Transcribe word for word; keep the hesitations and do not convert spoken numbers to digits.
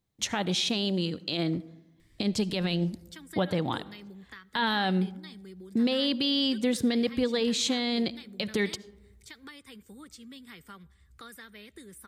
try to shame you in into giving what they want. Um, maybe there's manipulation if they're t-